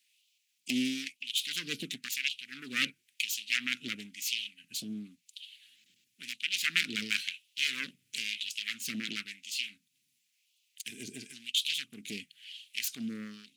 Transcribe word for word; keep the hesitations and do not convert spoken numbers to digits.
Y lo chistoso de esto que pasamos por un lugar que se llama La Bendición. Es un... Bueno, el pueblo se llama La Laja, pero el restaurante se llama La Bendición. Es, es, es muy chistoso porque es como